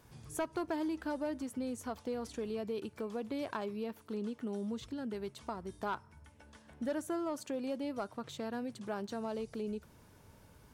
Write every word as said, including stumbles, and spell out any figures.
ਸਭ ਤੋਂ ਪਹਿਲੀ ਖਬਰ ਜਿਸ ਨੇ ਇਸ ਹਫ਼ਤੇ ਆਸਟ੍ਰੇਲੀਆ ਦੇ ਇੱਕ ਵੱਡੇ ਆਈ ਵੀ ਐਫ ਕਲੀਨਿਕ ਨੂੰ ਮੁਸ਼ਕਿਲਾਂ ਦੇ ਵਿੱਚ ਪਾ ਦਿੱਤਾ। ਦਰਅਸਲ ਆਸਟ੍ਰੇਲੀਆ ਦੇ ਵੱਖ-ਵੱਖ ਸ਼ਹਿਰਾਂ ਵਿੱਚ ਬ੍ਰਾਂਚਾਂ ਵਾਲੇ ਕਲੀਨਿਕ